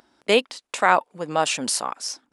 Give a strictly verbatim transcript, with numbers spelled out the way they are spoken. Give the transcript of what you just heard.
Baked trout with mushroom sauce.